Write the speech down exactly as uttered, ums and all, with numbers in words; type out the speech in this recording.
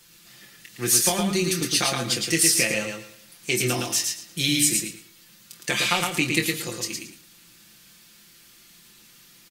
Responding to a challenge of this scale is not easy. There have been difficulties.